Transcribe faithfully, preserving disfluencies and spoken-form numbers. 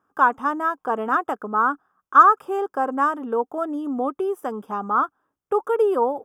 કાંઠાના કર્ણાટકમાં આ ખેલ કરનાર લોકોની મોટી સંખ્યામાં ટુકડીઓ